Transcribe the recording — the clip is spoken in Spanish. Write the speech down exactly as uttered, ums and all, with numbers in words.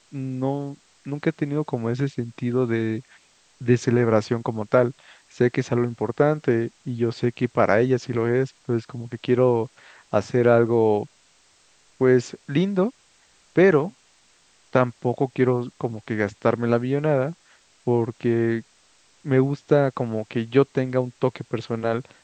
no, nunca he tenido como ese sentido de, de celebración como tal. Sé que es algo importante y yo sé que para ella sí lo es, pues como que quiero hacer algo pues lindo, pero tampoco quiero como que gastarme la millonada porque me gusta como que yo tenga un toque personal